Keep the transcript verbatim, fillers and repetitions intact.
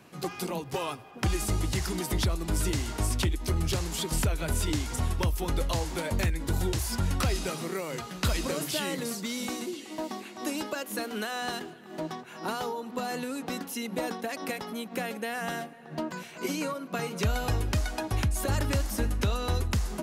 Доктор Албан, білесің бе екеуміздің жанымыз егіз. Келіп тұрмын жаным шық сағат сегіз. Мафонды алды, әніңді қос. Қайдағы рай, қайдағы жеңіс. Просто люби, ты пацана, а он полюбит тебя так, как никогда. И он пойдет, сорвет цветок